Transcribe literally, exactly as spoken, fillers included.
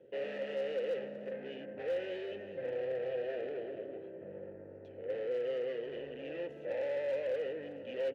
Till you find your